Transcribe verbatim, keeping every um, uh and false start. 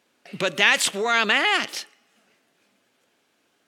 But that's where I'm at.